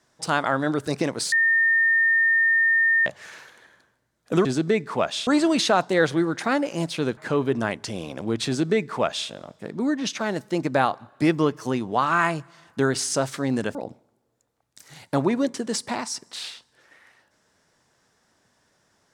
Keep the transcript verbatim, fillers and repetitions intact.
time. I remember thinking it was This is a big question. The reason we shot there is we were trying to answer the covid nineteen, which is a big question, okay? But we're just trying to think about biblically why there is suffering in the world. And we went to this passage.